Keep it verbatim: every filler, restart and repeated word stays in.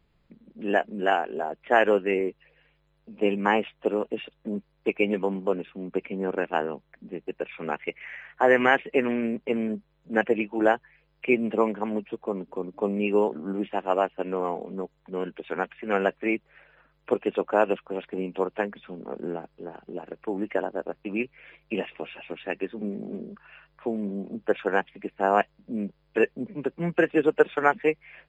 la, la, la Charo de del maestro es un pequeño bombón, es un pequeño regalo de este personaje. Además, en, un, en una película que entronca mucho con, con conmigo, Luisa Gabaza, no, no, no el personaje, sino la actriz, porque toca dos cosas que me importan, que son la, la, la República, la Guerra Civil y las fosas. O sea, que es un, fue un, un personaje que estaba, un, un precioso personaje,